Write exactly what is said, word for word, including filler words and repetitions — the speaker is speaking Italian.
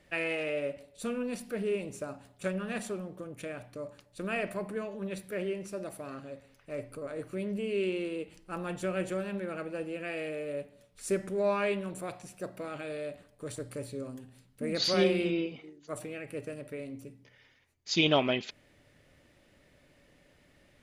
Eh, sono un'esperienza, cioè non è solo un concerto, secondo me è proprio un'esperienza da fare, ecco, e quindi a maggior ragione mi verrebbe da dire se puoi non farti scappare questa occasione, perché sì, poi va a finire che te ne penti. Sì, no, ma infatti